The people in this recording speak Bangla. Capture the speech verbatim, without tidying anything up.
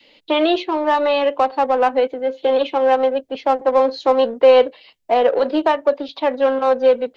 শ্রেণী সংগ্রামের কথা বলা হয়েছে, যে শ্রেণী সংগ্রামে যে কৃষক এবং শ্রমিকদের এর অধিকার প্রতিষ্ঠার জন্য যে